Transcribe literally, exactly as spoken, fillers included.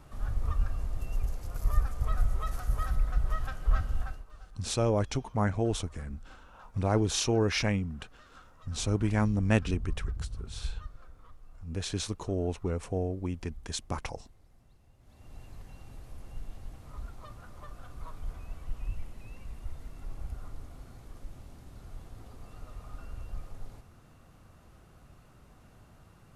And so I took my horse again, and I was sore ashamed, and so began the medley betwixt us. And this is the cause wherefore we did this battle.